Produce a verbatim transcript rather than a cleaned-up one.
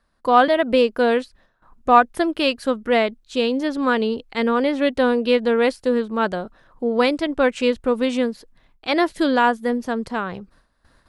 called at a baker's, bought some cakes of bread, changed his money, and on his return gave the rest to his mother, who went and purchased provisions enough to last them some time.